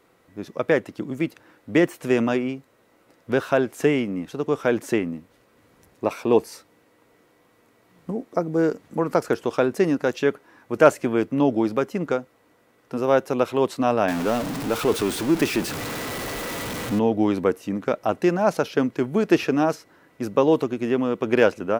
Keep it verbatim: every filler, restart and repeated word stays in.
То есть, опять-таки, увидеть бедствия мои, вехальцейни. Что такое хальцейни? Лахлоц. Ну, как бы, можно так сказать, что хальцейни, когда человек вытаскивает ногу из ботинка, это называется лахлоц налаем, да? Лахлоц, то есть вытащить ногу из ботинка, а ты нас, Ашем, ты вытащи нас из болота, где мы погрязли, да?